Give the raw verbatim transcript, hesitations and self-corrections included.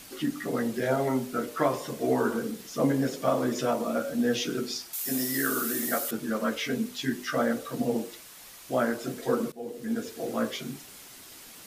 keep going down across the board. And some municipalities have uh, initiatives in the year leading up to the election to try and promote why it's important to vote in municipal elections.